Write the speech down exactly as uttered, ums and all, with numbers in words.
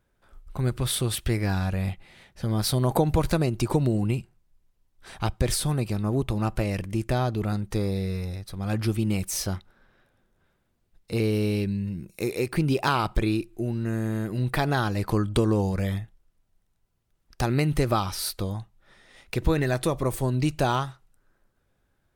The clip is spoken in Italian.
come posso spiegare? Insomma, sono comportamenti comuni a persone che hanno avuto una perdita durante, insomma, la giovinezza. E, e, e quindi apri un, un canale col dolore talmente vasto che poi nella tua profondità